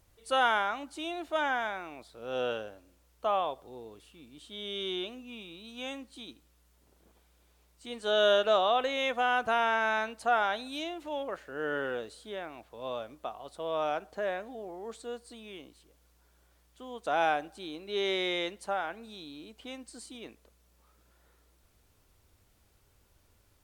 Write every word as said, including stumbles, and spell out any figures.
长今方神，道不虚心，语言记。今至乐力法坛，禅音佛事，相分宝传，腾五十之云相，主战金莲，禅一天之心。